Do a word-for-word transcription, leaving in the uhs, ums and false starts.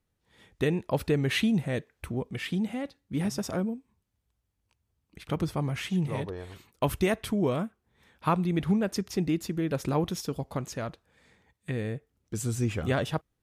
Denn auf der Machine Head Tour, Machine Head? Wie heißt das Album? Ich glaube, es war Machine ich Head. Glaube, ja. Auf der Tour haben die mit hundertsiebzehn Dezibel das lauteste Rockkonzert. Äh, Bist du sicher? Ja, ich habe